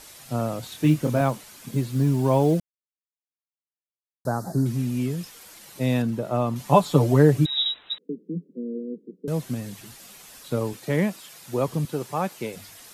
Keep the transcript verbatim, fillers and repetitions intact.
uh, speak about his new role, about who he is, and um, also where he is as a sales manager. So, Terrence, welcome to the podcast.